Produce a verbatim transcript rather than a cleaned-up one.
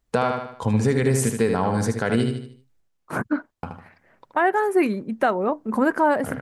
딱 검색을 했을 때 나오는 색깔이 빨간색이 있다고요? 검색했을